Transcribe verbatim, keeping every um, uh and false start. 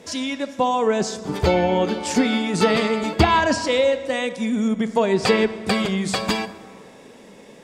See the forest before the trees, and you gotta say thank you before you say please.